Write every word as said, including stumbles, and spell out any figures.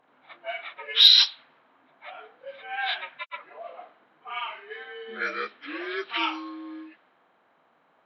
मेरा